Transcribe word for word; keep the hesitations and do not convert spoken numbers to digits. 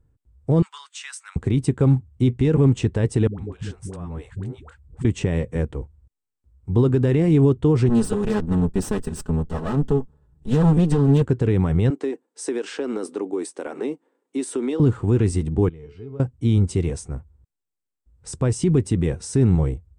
Он был честным критиком и первым читателем большинства моих книг, включая эту. Благодаря его тоже незаурядному писательскому таланту я увидел некоторые моменты совершенно с другой стороны и сумел их выразить более живо и интересно. Спасибо тебе, сын мой.